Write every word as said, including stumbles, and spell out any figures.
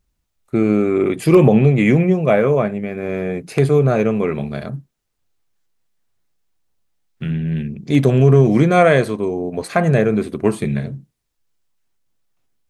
그 주로 먹는 게 육류인가요? 아니면은 채소나 이런 걸 먹나요? 음, 이 동물은 우리나라에서도 뭐 산이나 이런 데서도 볼 수 있나요?